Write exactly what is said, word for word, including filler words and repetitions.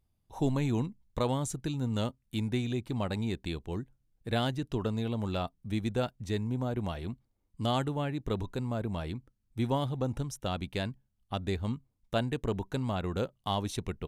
ഹുമയൂൺ പ്രവാസത്തിൽ നിന്ന് ഇന്ത്യയിലേക്ക് മടങ്ങിയെത്തിയപ്പോൾ രാജ്യത്തുടനീളമുള്ള വിവിധ ജന്മിമാരുമായും നാടുവാഴി പ്രഭുക്കന്മാരുമായും വിവാഹബന്ധം സ്ഥാപിക്കാൻ അദ്ദേഹം തന്റെ പ്രഭുക്കന്മാരോട് ആവശ്യപ്പെട്ടു.